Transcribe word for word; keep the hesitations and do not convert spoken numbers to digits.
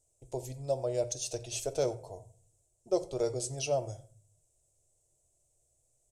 i powinno majaczyć takie światełko, do którego zmierzamy.